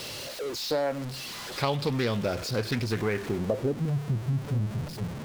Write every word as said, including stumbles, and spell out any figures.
It's, um, count on me on that. I think it's a great thing. But let me